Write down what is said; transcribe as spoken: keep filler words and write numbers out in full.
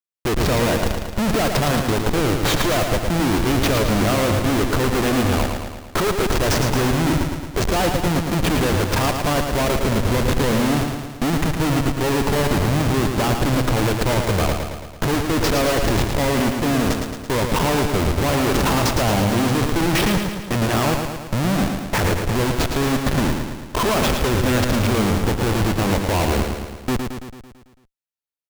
It's alright. You've got time for a cold strap a few H R V R S V with COVID anyhow. COVID tests is great news. Besides being featured as a top five product in the drugstore news, you can completed the protocol that you heard Doctor McCullough talk about. CoFix R X is already famous for a powerful, wireless, hostile laser solution, and now you have a throat spray too. Crush those nasty germs before they become a problem.